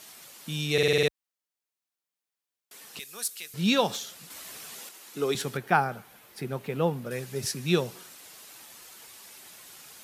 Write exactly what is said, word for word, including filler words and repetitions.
Y eh, que no es que Dios lo hizo pecar, sino que el hombre decidió